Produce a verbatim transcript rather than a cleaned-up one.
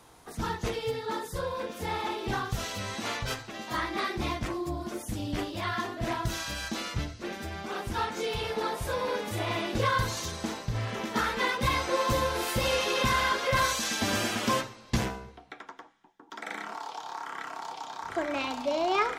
Skočilo sunce još, pa na nebu sija broš. Odskočilo sunce još, pa na nebu sija broš. Ponedeljak,